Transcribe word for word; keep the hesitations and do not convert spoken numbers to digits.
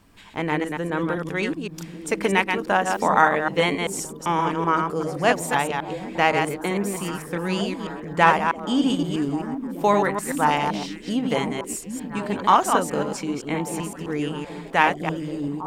and that is the number three. To connect with us for our events on Momco's website, that is m c three dot e d u forward slash events. You can also go to m c three dot e d u